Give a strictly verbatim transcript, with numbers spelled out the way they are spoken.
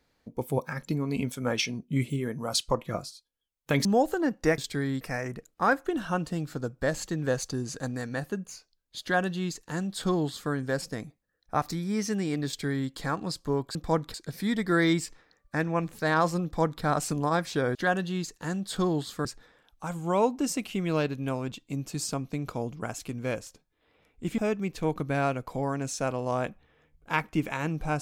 before acting on the information you hear in Rust podcasts. Thanks. More than a decade, I've been hunting for the best investors and their methods, strategies, and tools for investing. After years in the industry, countless books and podcasts, a few degrees, and one thousand podcasts and live shows, strategies, and tools for I've rolled this accumulated knowledge into something called Rask Invest. If you heard me talk about a core and a satellite, active and passive